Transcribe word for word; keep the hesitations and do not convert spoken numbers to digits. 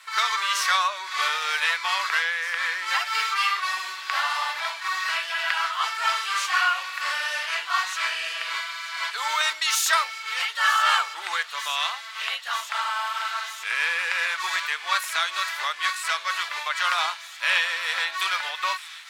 comme il sauve les manger. Où est Michaud? Où est Thomas? Eh, vous mettez-moi ça une autre fois, mieux que ça, pas de coup, pas de là. Eh, tout le monde